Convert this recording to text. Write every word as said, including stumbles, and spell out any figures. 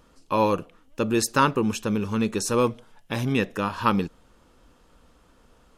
اور طبرستان پر مشتمل ہونے کے سبب اہمیت کا حامل.